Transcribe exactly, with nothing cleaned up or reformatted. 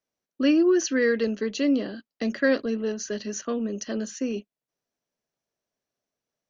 Lee was reared in Virginia and currently lives at his home in Tennessee.